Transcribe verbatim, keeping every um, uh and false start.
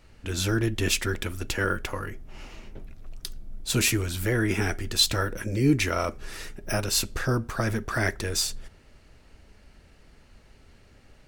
deserted district of the territory. So she was very happy to start a new job at a superb private practice